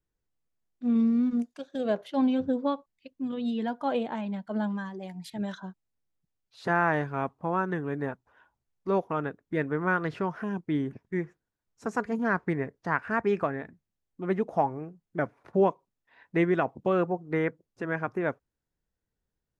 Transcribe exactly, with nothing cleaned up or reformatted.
อืมก็คือแบบช่วงนี้ก็คือพวกเทคโนโลยีแล้วก็เอไอเนี่ยกำลังมาแรงใช่ไหมคะใช่ครับเพราะว่าหนึ่งเลยเนี่ยโลกเราเนี่ยเปลี่ยนไปมากในช่วงห้าปีคือสั้นๆแค่ห้าปีเนี่ยจากห้าปีก่อนเนี่ยมันเป็นยุคของแบบพวก developer พวกเดฟใช่ไหมครับที่แบบ